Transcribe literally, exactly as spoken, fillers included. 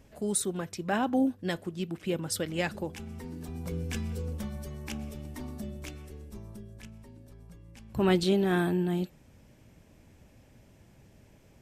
kuhusu matibabu na kujibu pia maswali yako. Kwa majina na